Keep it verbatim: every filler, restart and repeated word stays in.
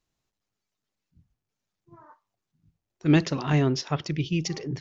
The metal ions have to be heated in